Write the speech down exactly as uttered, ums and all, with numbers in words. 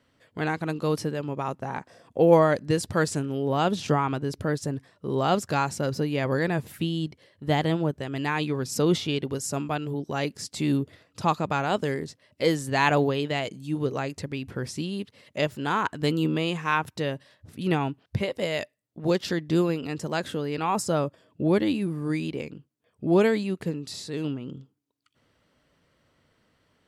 We're not going to go to them about that. Or this person loves drama. This person loves gossip. So yeah, we're going to feed that in with them. And now you're associated with someone who likes to talk about others. Is that a way that you would like to be perceived? If not, then you may have to, you know, pivot what you're doing intellectually. And also, what are you reading? What are you consuming?